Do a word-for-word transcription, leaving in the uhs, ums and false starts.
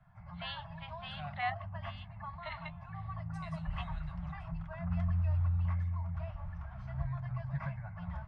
Sí, sí, sí, creo que sí.